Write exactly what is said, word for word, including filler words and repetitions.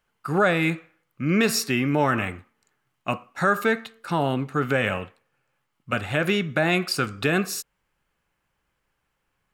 Gray, misty morning. A perfect calm prevailed, but heavy banks of dense